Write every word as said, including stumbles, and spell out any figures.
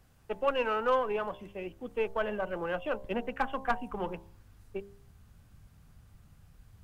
se ponen o no, digamos, si se discute cuál es la remuneración. En este caso casi como que...